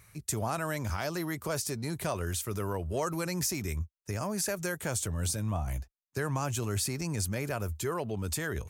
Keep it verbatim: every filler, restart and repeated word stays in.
to honoring highly requested new colors for their award-winning seating, they always have their customers in mind. Their modular seating is made out of durable materials